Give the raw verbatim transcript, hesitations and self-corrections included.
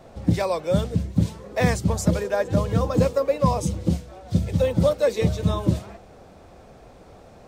dialogando. É responsabilidade da União, mas é também nossa. Então, enquanto a gente não